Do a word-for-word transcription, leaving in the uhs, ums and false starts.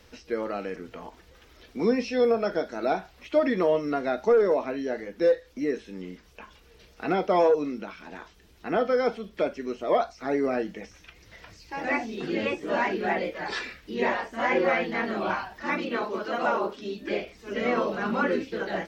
しておられると、群衆の中から一人の女が声を張り上げてイエスに言った。あなたを産んだ腹、あなたが吸った乳房は幸いです。しかしイエスは言われた。いや、幸いなのは神の言葉を聞いてそれを守る人た